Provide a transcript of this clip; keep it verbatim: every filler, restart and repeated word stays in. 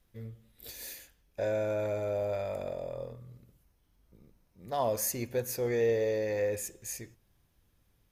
Mm. Eh, no, sì, penso che sì, sì.